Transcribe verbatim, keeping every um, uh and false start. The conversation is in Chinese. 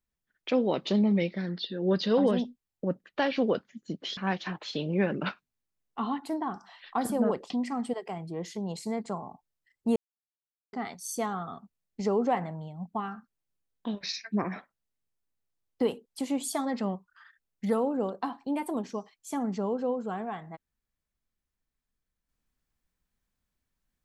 这我真的没感觉，我觉得我而且我，但是我自己离他还差挺远的，啊，真的，而且我真的。听上去的感觉是你是那种感像柔软的棉花，哦，是吗？对，就是像那种柔柔啊，应该这么说，像柔柔软软的。